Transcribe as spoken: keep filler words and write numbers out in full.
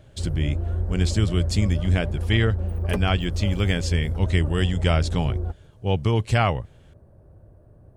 to be when it still was with a team that you had to fear, and now your team you're looking at saying, okay, where are you guys going? Well, Bill Cowher,